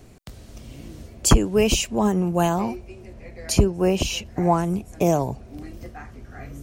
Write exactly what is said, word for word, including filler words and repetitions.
To wish one well, to wish one ill.